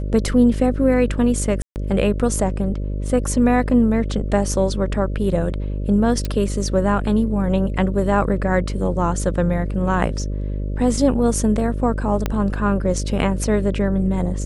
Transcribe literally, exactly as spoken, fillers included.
Between February twenty-sixth and April second, six American merchant vessels were torpedoed, in most cases without any warning and without regard to the loss of American lives. President Wilson therefore called upon Congress to answer the German menace.